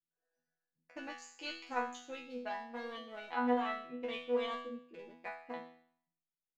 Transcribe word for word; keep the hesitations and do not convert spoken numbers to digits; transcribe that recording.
Cymysgir plant trwy hufen fel enwau a ran i greu gwe a unigryw y gacen.